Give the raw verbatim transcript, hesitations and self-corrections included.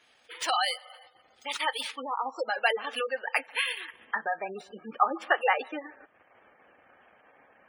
Toll. Das habe ich früher auch immer über Laszlo gesagt. Aber wenn ich ihn mit euch vergleiche...